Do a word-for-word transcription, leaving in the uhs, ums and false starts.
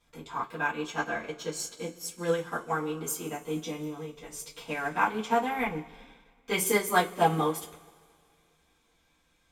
they talk about each other. It just, it's really heartwarming to see that they genuinely just care about each other. And this is like the most